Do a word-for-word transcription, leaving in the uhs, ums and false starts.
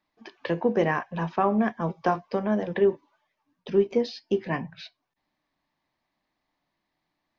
recuperar la fauna autòctona del riu: truites i crancs.